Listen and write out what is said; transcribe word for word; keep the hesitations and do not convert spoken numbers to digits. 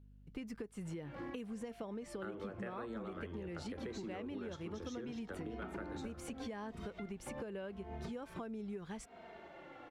du quotidien et vous informer sur l'équipement ou les technologies qui pourraient améliorer votre mobilité. Des psychiatres ou des psychologues qui offrent un milieu rassurant